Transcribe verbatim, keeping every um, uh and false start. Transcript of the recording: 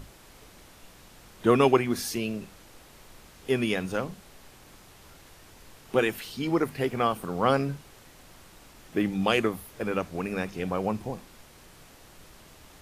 Don't know what he was seeing in the end zone. But if he would have taken off and run, they might have ended up winning that game by one point.